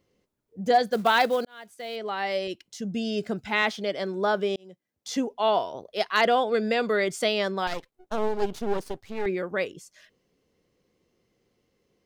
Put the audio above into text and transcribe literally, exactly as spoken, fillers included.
does the Bible not say like to be compassionate and loving to all? I don't remember it saying like only to a superior race.